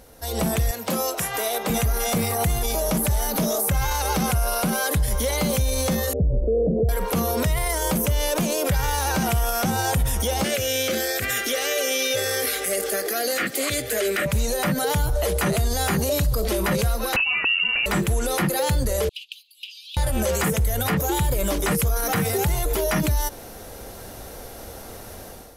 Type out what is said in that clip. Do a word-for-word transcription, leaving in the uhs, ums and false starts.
Baila lento, te pierdes mi gozar, yeah, yeah. Tu cuerpo me hace vibrar, yeah, yeah, yeah, yeah. Está calentita y me pide más. Es que en la disco te voy a guardar un culo grande. Me dice que no pare, no pienso a que te ponga.